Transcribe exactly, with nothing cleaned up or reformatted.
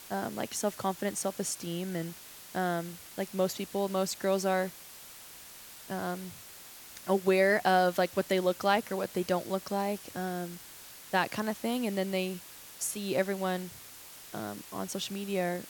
um, like self-confidence, self-esteem, and um, like most people, most girls are um, aware of like what they look like or what they don't look like, um, that kind of thing. And then they see everyone um, on social media